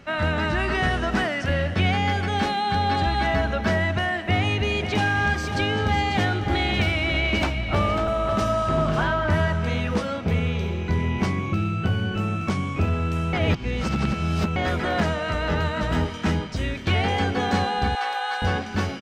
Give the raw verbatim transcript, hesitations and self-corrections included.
Together, baby. Together. Together, baby. Baby, just you and me. Oh, how happy we'll be. Together.